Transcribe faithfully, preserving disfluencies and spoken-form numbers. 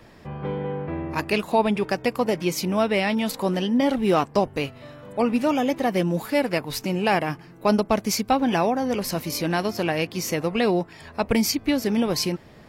Aquel joven yucateco de diecinueve años con el nervio a tope olvidó la letra de Mujer de Agustín Lara cuando participaba en la Hora de los Aficionados de la X C W a principios de mil novecientos.